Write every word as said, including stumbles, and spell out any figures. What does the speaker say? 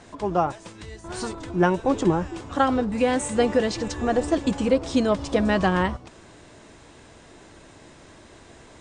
Qildi. Siz langponchimi? Qarang, men bugun sizdan ko'ra hech kim chiqmadi deb sal itigrak kino olib ekanman, ha.